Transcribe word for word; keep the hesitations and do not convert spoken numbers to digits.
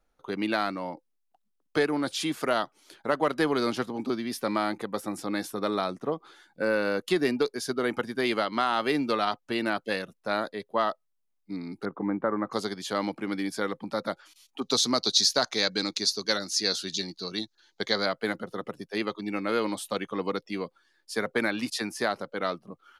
qui a Milano per una cifra ragguardevole da un certo punto di vista ma anche abbastanza onesta dall'altro, eh, chiedendo se darà in partita I V A, ma avendola appena aperta, e qua mh, per commentare una cosa che dicevamo prima di iniziare la puntata, tutto sommato ci sta che abbiano chiesto garanzia sui genitori, perché aveva appena aperto la partita I V A, quindi non aveva uno storico lavorativo, si era appena licenziata peraltro,